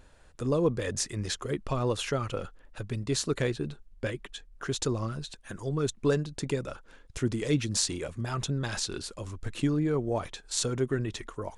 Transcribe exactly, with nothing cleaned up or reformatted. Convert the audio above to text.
The lower beds in this great pile of strata have been dislocated, baked, crystallized, and almost blended together through the agency of mountain masses of a peculiar white soda granitic rock.